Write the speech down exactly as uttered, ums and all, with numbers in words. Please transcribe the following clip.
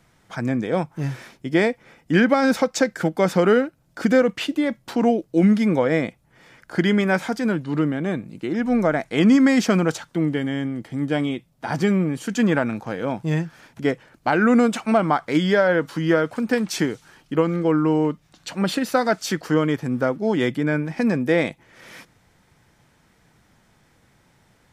봤는데요. 예. 이게 일반 서책 교과서를 그대로 피디에프로 옮긴 거에 그림이나 사진을 누르면은 이게 일 분가량 애니메이션으로 작동되는 굉장히 낮은 수준이라는 거예요. 예. 이게 말로는 정말 막 에이알, 브이알 콘텐츠 이런 걸로 정말 실사같이 구현이 된다고 얘기는 했는데